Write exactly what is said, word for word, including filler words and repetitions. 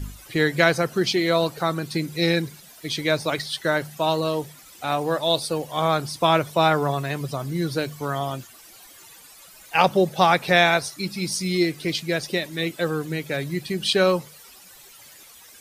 here. Guys, I appreciate you all commenting in. Make sure you guys like, subscribe, follow. Uh, we're also on Spotify. We're on Amazon Music. We're on Apple Podcasts, et cetera. In case you guys can't make ever make a YouTube show.